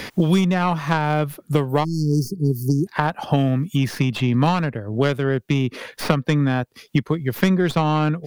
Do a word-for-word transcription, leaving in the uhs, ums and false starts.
we now have the rise of the at-home E C G monitor, whether it be something that you put your fingers on